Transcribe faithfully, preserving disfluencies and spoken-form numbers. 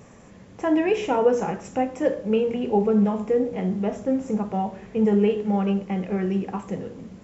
thundery showers are expected mainly over northern and western Singapore in the late morning and early afternoon